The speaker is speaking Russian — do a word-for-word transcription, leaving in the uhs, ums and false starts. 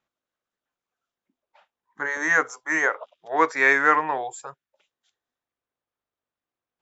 привет сбер вот я и вернулся